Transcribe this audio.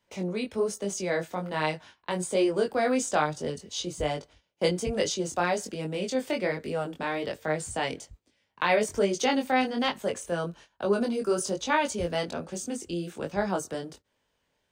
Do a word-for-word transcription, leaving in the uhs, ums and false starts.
can repost this year from now and say, look where we started, she said, hinting that she aspires to be a major figure beyond Married at First Sight. Iris plays Jennifer in the Netflix film, a woman who goes to a charity event on Christmas Eve with her husband.